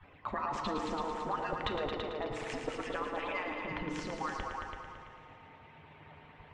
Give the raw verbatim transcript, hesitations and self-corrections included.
crossed himself, went up to it, and smoothed it on the head, and he sworn.